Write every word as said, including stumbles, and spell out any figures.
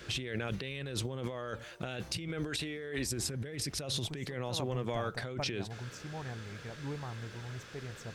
year. Now, Dan is one of our uh, team members here. He's a very successusful speaker and also one of our coaches. Con Simone Allegra, due mamme con un'esperienza